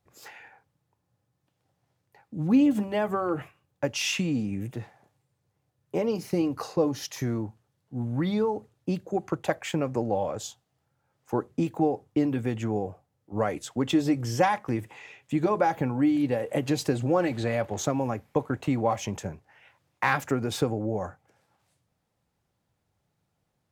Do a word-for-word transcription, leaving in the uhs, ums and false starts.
We've never achieved anything close to real equal protection of the laws for equal individual rights, which is exactly, if, if you go back and read, uh, just as one example, someone like Booker T. Washington, after the Civil War,